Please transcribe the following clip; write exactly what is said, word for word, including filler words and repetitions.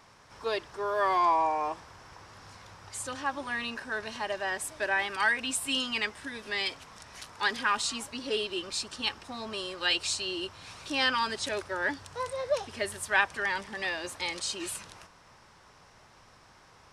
Good girl. We still have a learning curve ahead of us, but I am already seeing an improvement on how she's behaving. She can't pull me like she can on the choker because it's wrapped around her nose, and she's